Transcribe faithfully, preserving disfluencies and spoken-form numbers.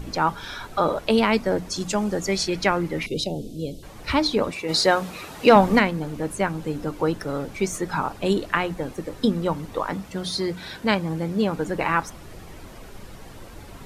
比较呃 A I 的集中的这些教育的学校里面，开始有学生用耐能的这样的一个规格去思考 A I 的这个应用端，就是耐能的 N E O 的这个 Apps